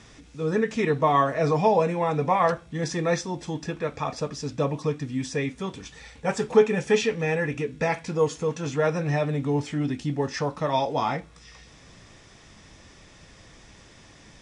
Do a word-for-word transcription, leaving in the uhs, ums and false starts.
the indicator bar as a whole, anywhere on the bar, you're going to see a nice little tooltip that pops up. It says double click to view save filters. That's a quick and efficient manner to get back to those filters rather than having to go through the keyboard shortcut Alt Y.